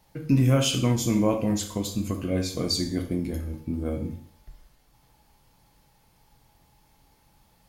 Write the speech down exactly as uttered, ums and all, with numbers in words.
könnten die Herstellungs- und Wartungskosten vergleichsweise gering gehalten werden.